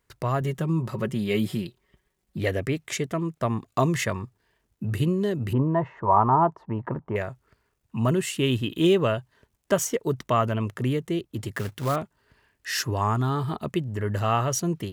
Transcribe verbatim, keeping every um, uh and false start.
उत्पादितं भवति यैः यदपेक्षितं तम् अंशं भिन्नभिन्नश्वानात् स्वीकृत्य मनुष्यैः एव तस्य उत्पादनं क्रियते इति कृत्वा श्वानाः अपि दृढाः सन्ति